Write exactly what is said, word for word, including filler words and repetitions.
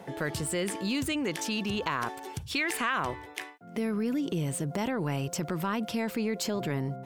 purchases using the T D app. Here's how. There really is a better way to provide care for your children.